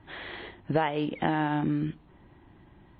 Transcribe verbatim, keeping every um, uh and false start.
Wij um,